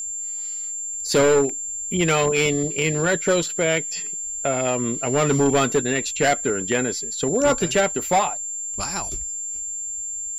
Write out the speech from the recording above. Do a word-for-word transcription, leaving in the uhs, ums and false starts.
So, you know, in, in retrospect, um, I wanted to move on to the next chapter in Genesis. So we're okay. up to chapter five. Wow.